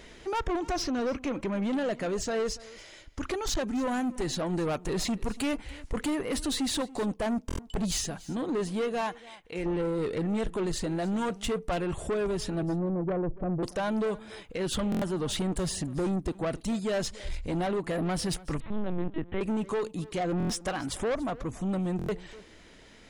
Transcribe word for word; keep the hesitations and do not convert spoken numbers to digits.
Una pregunta, senador, que, que me viene a la cabeza es, ¿por qué no se abrió antes a un debate? Es decir, ¿por qué, por qué esto se hizo con tanta prisa, ¿no? Les llega el, el miércoles en la noche, para el jueves en la mañana ya lo están votando, eh, son más de doscientas veinte cuartillas, en algo que además es profundamente técnico y que además transforma profundamente